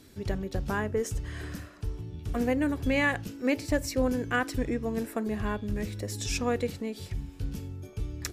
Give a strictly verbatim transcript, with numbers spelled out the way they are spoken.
wieder mit dabei bist. Und wenn du noch mehr Meditationen, Atemübungen von mir haben möchtest, scheu dich nicht.